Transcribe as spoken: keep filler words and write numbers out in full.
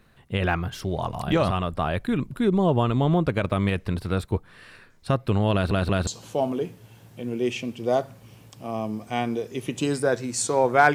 elämänsuolaa, ja sanotaan. Ja kyllä, kyllä mä oon vaan, mä oon monta kertaa miettinyt tätä, kun sattunut olemaan sellainen. Formally in relation to that, um, and if it is that he saw value